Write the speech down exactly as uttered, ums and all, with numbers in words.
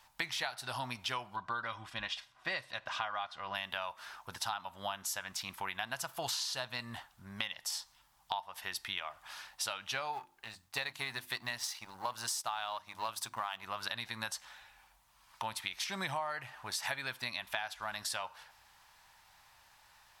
Big shout to the homie Joe Roberto, who finished fifth at the High Rocks Orlando with a time of one seventeen forty-nine. That's a full seven minutes off of his P R. So Joe is dedicated to fitness. He loves his style. He loves to grind. He loves anything that's going to be extremely hard with heavy lifting and fast running. So